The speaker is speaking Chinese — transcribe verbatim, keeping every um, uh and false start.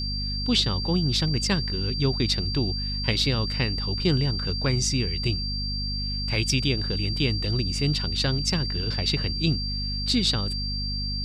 不少供应商的价格优惠程度还是要看投片量和关系而定。台积电和联电等领先厂商价格还是很硬，至少